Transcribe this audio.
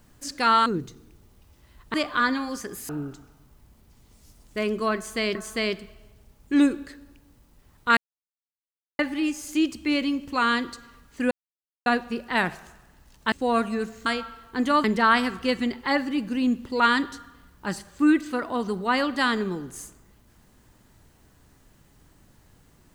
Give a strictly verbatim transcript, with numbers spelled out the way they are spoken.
sky food, and the animals that sound. Then God said, said, Look, I have every seed-bearing plant throughout the earth, and for your fly and all, and I have given every green plant as food for all the wild animals.